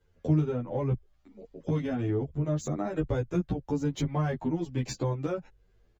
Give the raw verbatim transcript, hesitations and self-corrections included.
qo'lidan olib qo'ygani yo'q bu narsani. Ayni paytda to'qqizinchi may kuni O'zbekistonda